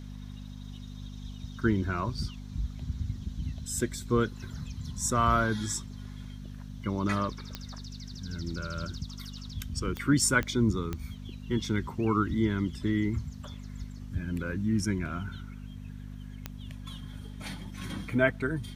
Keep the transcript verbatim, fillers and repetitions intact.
greenhouse. Six foot sides going up, and uh, so three sections of inch and a quarter E M T, and uh, using a connector